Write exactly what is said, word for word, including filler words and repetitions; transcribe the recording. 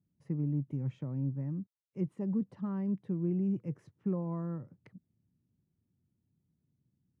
possibility of showing them. It's a good time to really explore